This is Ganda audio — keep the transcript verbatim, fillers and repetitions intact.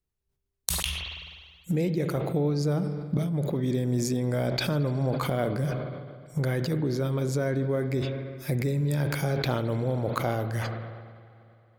Meeja Kakooza baamukubira emizinga ataano mu mukaaga ng'ajaguza amazaalibwa ge ag'emyaka ataano mu omukaaga.